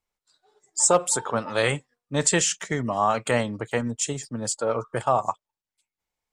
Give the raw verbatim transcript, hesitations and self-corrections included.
Subsequently, Nitish Kumar again became the Chief Minister of Bihar.